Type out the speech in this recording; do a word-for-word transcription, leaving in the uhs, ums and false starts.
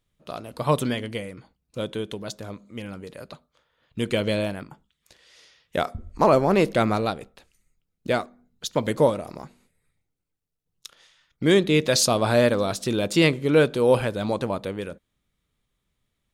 niin How to Make a Game. Löytyy YouTubesta ihan miljoona videota. Nykyään vielä enemmän. Ja mä aloin vaan niitä käymään lävitse. Ja sit mä opin koodaamaan. Myynti itsessään on vähän erilaista silleen, että siihenkin löytyy ohjeita ja motivaatiovideot.